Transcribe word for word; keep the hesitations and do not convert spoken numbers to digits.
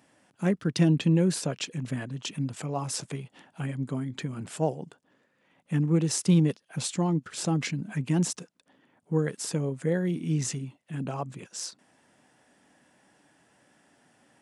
I pretend to no such advantage in the philosophy I am going to unfold, and would esteem it a strong presumption against it, were it so very easy and obvious.